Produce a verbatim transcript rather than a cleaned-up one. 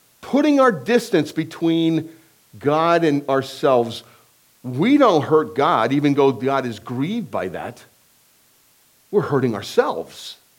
putting our distance between God and ourselves. We don't hurt God, even though God is grieved by that. We're hurting ourselves.